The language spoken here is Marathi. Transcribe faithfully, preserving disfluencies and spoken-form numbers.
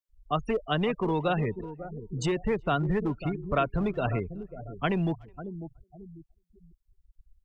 असे अनेक रोग आहेत जेथे सांधेदुखी प्राथमिक आहे आणि मुख्य